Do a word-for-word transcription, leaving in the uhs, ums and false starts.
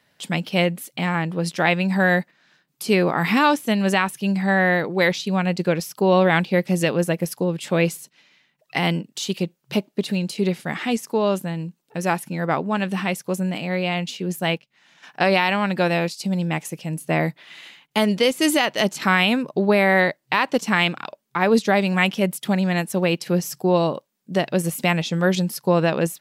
my kids and was driving her to our house and was asking her where she wanted to go to school around here because it was like a school of choice and she could pick between two different high schools. And I was asking her about one of the high schools in the area and she was like, oh yeah, I don't want to go there. There's too many Mexicans there. And this is at a time where at the time I was driving my kids twenty minutes away to a school that was a Spanish immersion school that was